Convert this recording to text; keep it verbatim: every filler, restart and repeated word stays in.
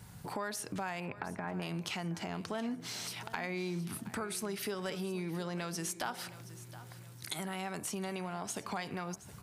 course by a guy named Ken Tamplin. I personally feel that he really knows his stuff, and I haven't seen anyone else that quite knows